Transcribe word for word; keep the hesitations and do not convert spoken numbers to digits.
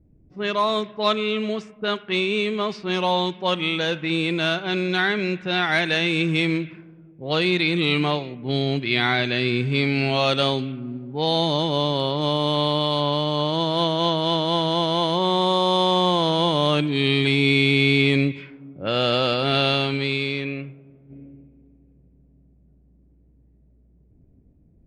صراط المستقيم صراط الذين أنعمت عليهم غير المغضوب عليهم ولا الضالين آمين.